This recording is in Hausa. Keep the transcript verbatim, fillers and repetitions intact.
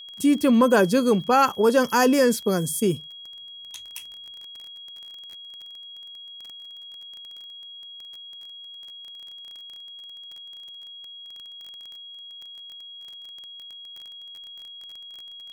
titin Magajin Rumfa wajen Alliance Francaise.